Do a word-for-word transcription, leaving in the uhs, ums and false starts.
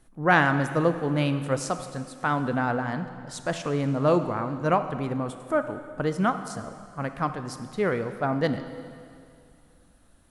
Ram is the local name for a substance found in our land, especially in the low ground, that ought to be the most fertile, but is not so, on account of this material found in it.